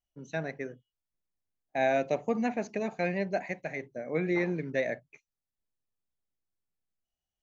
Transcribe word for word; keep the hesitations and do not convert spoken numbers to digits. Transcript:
من سنة كده. آه طب خد نفس كده وخلينا نبدأ حتة حتة، قول لي ايه اللي مضايقك.